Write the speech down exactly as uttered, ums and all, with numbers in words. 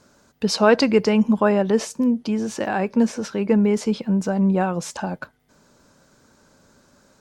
Bis heute gedenken Royalisten dieses Ereignisses regelmäßig an seinen Jahrestag.